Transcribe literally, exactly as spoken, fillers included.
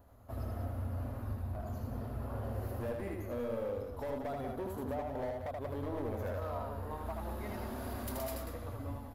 Jadi eh, korban itu sudah melompat lebih dulu ya? Melompat mungkin